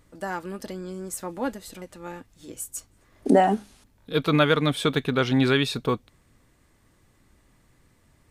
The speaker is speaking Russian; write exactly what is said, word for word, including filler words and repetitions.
Да, внутренняя несвобода все равно этого есть. Да. Это, наверное, все-таки даже не зависит от